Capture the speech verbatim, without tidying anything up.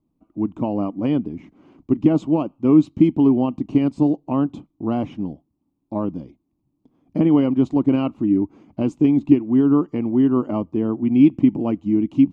would call outlandish. But guess what? Those people who want to cancel aren't rational, are they? Anyway, I'm just looking out for you. As things get weirder and weirder out there, we need people like you to keep